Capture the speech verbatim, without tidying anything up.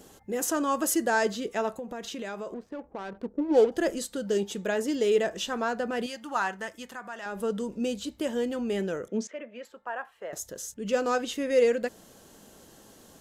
Nessa nova cidade, ela compartilhava o seu quarto com outra estudante brasileira chamada Maria Eduarda e trabalhava do Mediterranean Manor, um serviço para festas. No dia nove de fevereiro da